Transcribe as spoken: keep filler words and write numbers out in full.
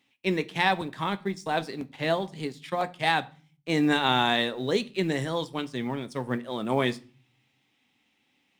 in the cab when concrete slabs impaled his truck cab in uh, Lake in the Hills Wednesday morning. That's over in Illinois.